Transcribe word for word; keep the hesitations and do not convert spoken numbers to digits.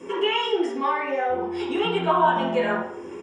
The games, Mario. You need to go out and get a